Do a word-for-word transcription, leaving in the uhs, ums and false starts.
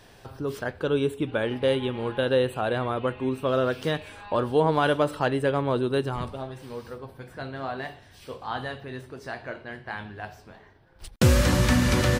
आप लोग चेक करो, ये इसकी बेल्ट है, ये मोटर है, सारे हमारे पास टूल्स वगैरह रखे हैं और वो हमारे पास खाली जगह मौजूद है जहाँ पे हम इस मोटर को फिक्स करने वाले हैं। तो आ जाए फिर इसको चेक करते हैं टाइम लैप्स में।